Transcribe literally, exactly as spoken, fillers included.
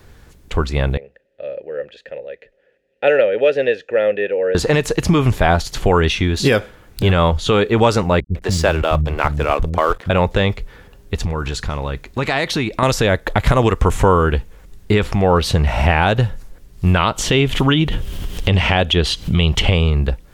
towards the ending, uh, where I'm just kind of like, I don't know, it wasn't as grounded or as, and it's it's moving fast. It's four issues. Yeah. You know, so it wasn't like this set it up and knocked it out of the park, I don't think. It's more just kind of like, like I actually, honestly, I, I kind of would have preferred if Morrison had not saved Reed and had just maintained